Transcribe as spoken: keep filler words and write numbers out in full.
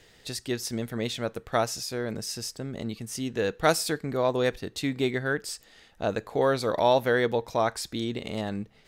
just gives some information about the processor and the system. And you can see the processor can go all the way up to two gigahertz. Uh, the cores are all variable clock speed, and